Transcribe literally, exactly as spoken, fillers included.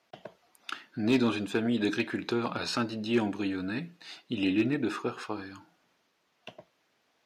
Né dans une famille d'agriculteurs à Saint-Didier-en-Brionnais, il est l'aîné de frères frères.